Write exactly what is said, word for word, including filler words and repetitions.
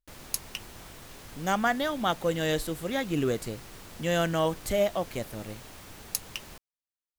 Ng'ama ne omako nyoyo sufuria gi lwete, nyoyono te okethore.